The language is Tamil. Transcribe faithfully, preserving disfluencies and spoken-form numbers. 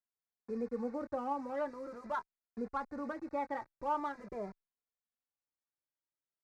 இன்னைக்கு முகூர்த்தம் முழ நூறு ரூபாய், நீ பத்து ரூபாய்க்கு கேக்குற, போமாங்கிட்டு.